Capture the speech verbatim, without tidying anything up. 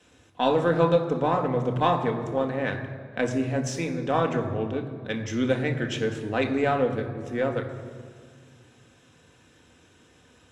Oliver held up the bottom of the pocket with one hand, as he had seen the Dodger hold it, and drew the handkerchief lightly out of it with the other.